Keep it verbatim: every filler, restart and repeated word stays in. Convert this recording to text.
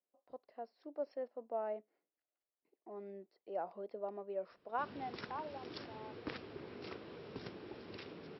Podcast Supercell vorbei. Und ja, heute war mal wieder Sprachenlernen.